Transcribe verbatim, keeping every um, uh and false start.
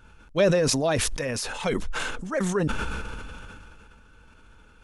Where there's life, there's hope. Reverend...